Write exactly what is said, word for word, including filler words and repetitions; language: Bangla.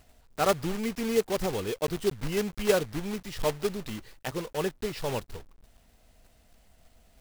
তারা দুর্নীতি নিয়ে কথা বলে, অথচ বিএনপি আর দুর্নীতি শব্দ দুটি এখন অনেকটাই সমর্থক।